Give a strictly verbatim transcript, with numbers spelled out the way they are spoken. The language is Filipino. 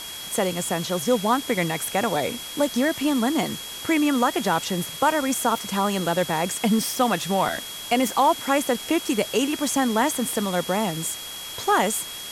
Setting essentials you'll want for your next getaway, like European linen, premium luggage options, buttery soft Italian leather bags, and so much more. And is all priced at fifty to eighty percent less than similar brands. Plus,